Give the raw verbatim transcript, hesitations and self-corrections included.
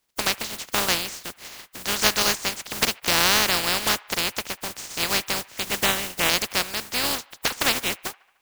como é que a gente fala isso? Dos adolescentes que brigaram, é uma treta que aconteceu, aí tem o filho da Angélica. Meu Deus, tá sua Anitta?